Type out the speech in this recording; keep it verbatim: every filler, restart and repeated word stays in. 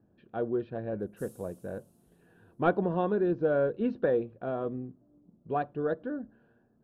I wish I had a trick like that. Michael Muhammad is a East Bay um, black director.